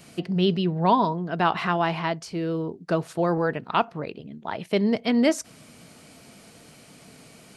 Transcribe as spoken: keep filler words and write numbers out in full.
like maybe wrong about how I had to go forward and operating in life. And, and this